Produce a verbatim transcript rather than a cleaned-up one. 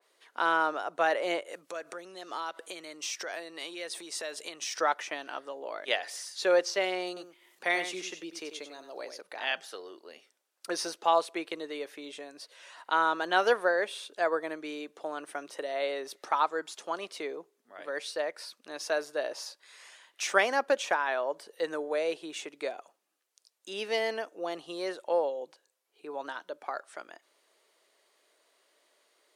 Um, but it, but bring them up in instru- and E S V says instruction of the Lord. Yes. So it's saying, parents, parents you should be teaching them the ways of God. Absolutely. This is Paul speaking to the Ephesians. Um, another verse that we're going to be pulling from today is Proverbs twenty-two, right. verse six. And it says this, train up a child in the way he should go. Even when he is old, he will not depart from it.